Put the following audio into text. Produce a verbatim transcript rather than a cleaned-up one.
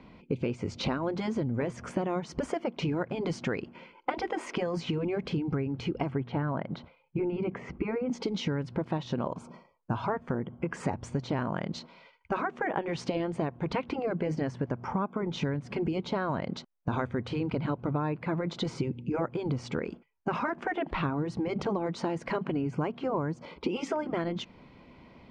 It faces challenges and risks that are specific to your industry and to the skills you and your team bring to every challenge. You need experienced insurance professionals. The Hartford accepts the challenge. The Hartford understands that protecting your business with the proper insurance can be a challenge. The Hartford team can help provide coverage to suit your industry. The Hartford empowers mid to large-size companies like yours to easily manage